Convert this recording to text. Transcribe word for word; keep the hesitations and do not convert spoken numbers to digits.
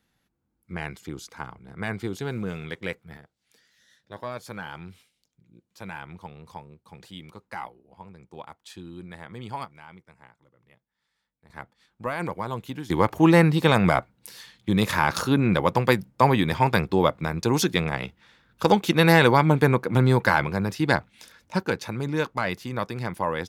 แมนฟิลด์ทาวน์นะแมนฟิลด์ที่เป็นเมืองเล็กๆนะฮะแล้วก็สนามสนามของของของทีมก็เก่าห้องแต่งตัวอับชื้นนะฮะไม่มีห้องอาบน้ำอีกต่างหากอะไรแบบนี้นะครับไบรอันบอกว่าลองคิดดูสิว่าผู้เล่นที่กำลังแบบอยู่ในขาขึ้นแต่ว่าต้องไปต้องไปอยู่ในห้องแต่งตัวแบบนั้นจะรู้สึกยังไงเขาต้องคิดแน่ๆเลยว่ามันเป็นมันมีโอกาสเหมือนกันนะที่แบบถ้าเกิดฉันไม่เลือกไปที่ Nottingham Forest